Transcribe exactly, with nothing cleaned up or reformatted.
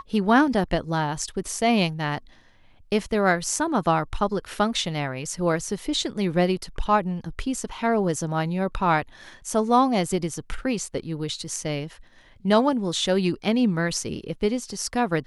He wound up at last with saying that, if there are some of our public functionaries who are sufficiently ready to pardon a piece of heroism on your part, so long as it is a priest that you wish to save, no one will show you any mercy if it is discovered